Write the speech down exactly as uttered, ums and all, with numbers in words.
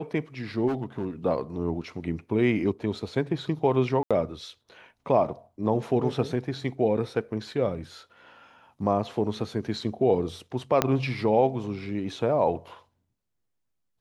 o tempo de jogo que eu, da- no meu último gameplay, eu tenho sessenta e cinco horas jogadas. Claro, não foram Uhum. sessenta e cinco horas sequenciais, mas foram sessenta e cinco horas. Para os padrões de jogos, hoje isso é alto.